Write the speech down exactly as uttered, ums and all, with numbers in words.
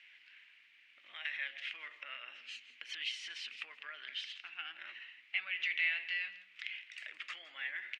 I had four, uh, three sisters, four brothers. Uh-huh. Yeah. And what did your dad do? A coal miner.